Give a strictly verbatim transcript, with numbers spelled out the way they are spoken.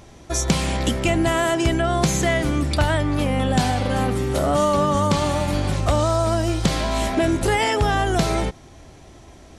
Y que nadie nos empañe la razón. Hoy me entrego a lo